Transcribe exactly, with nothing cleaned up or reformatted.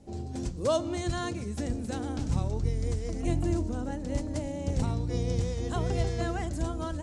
Oh, mina gizenza hauge. Genzi ubabalele hauge. Hauge lewe tongola.